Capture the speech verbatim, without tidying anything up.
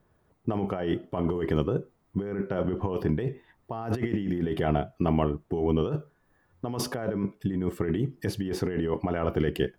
നമുക്കായി പങ്കുവയ്ക്കുന്നത് വേറിട്ട വിഭവത്തിൻ്റെ പാചക രീതിയിലേക്കാണ് നമ്മൾ പോകുന്നത്. നമസ്കാരം, Linu Freddy, S B S radio മലയാളത്തിലേക്ക്